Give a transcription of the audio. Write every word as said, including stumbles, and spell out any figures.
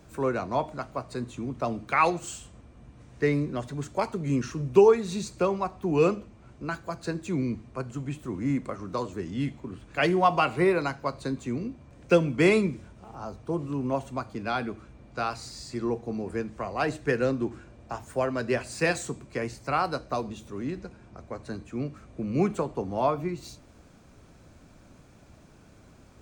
Florianópolis, na quatrocentos e um, está um caos. Tem, nós temos quatro guinchos, dois estão atuando na quatrocentos e um, para desobstruir, para ajudar os veículos. Caiu uma barreira na quatrocentos e um, também a, todo o nosso maquinário está se locomovendo para lá, esperando a forma de acesso, porque a estrada está obstruída, a quatrocentos e um, com muitos automóveis.